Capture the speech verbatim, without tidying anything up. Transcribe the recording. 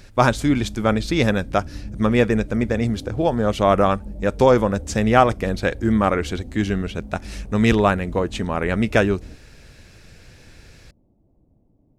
vähän syyllistyväni siihen, että, että mä mietin, että miten ihmisten huomio saadaan, ja toivon, että sen jälkeen se ymmärrys ja se kysymys, että no millainen Koitsimari ja mikä juttu.